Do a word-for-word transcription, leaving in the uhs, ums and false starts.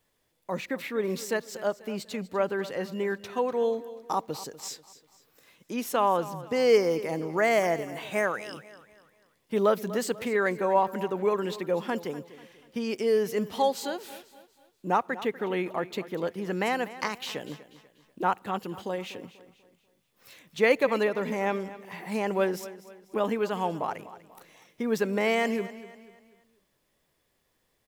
Our scripture reading sets up these two brothers as near total opposites. Esau is big and red and hairy. He loves to disappear and go off into the wilderness to go hunting. He is impulsive, not particularly articulate. He's a man of action, not contemplation. Jacob, on the other hand, hand was, well, he was a homebody. He was a man who